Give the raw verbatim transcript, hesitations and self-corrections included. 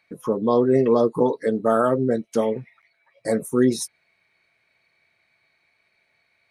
to promoting local environmental and free